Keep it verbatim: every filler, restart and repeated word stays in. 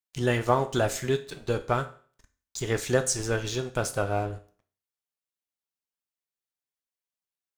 Il invente la flûte de Pan, qui reflète ses origines pastorales.